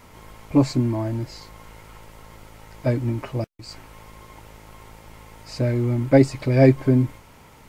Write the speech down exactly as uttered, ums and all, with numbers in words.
plus and minus, open and close. So um, basically open